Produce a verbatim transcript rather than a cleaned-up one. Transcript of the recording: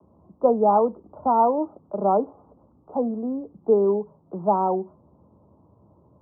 deuawd, prawf, roes, teulu, byw, ddaw.